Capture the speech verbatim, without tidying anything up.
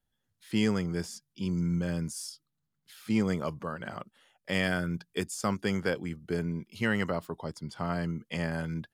feeling this immense feeling of burnout. And it's something that we've been hearing about for quite some time. And